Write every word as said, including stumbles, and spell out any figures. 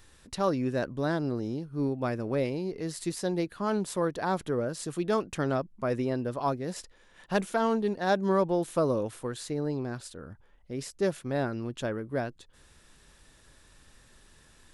Tell you that Blandly, who, by the way, is to send a consort after us if we don't turn up by the end of August, had found an admirable fellow for sailing master, a stiff man which I regret,